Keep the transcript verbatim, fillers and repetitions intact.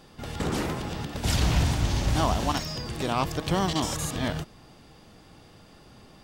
No, I want to get off the terminal. There.